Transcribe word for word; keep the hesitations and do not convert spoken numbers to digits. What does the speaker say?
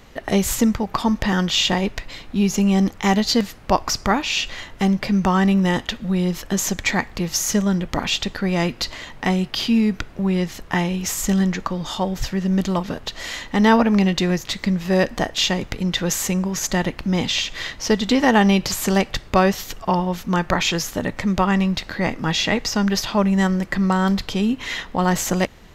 a simple compound shape using an additive box brush and combining that with a subtractive cylinder brush to create a cube with a cylindrical hole through the middle of it. And now what I'm going to do is to convert that shape into a single static mesh. So to do that I need to select both of my brushes that are combining to create my shape. So I'm just holding down the Command key while I select